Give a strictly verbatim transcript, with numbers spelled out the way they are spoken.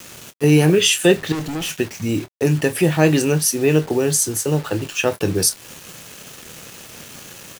هي مش فكرة مش بتليق، أنت في حاجز نفسي بينك وبين السلسلة مخلّيك مش عارف تلبسها.